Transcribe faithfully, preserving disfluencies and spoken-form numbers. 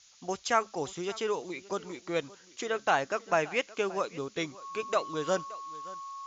một trang cổ suý cho chế độ ngụy quân ngụy quyền, chuyên đăng tải các bài viết kêu gọi biểu tình, kích động người dân.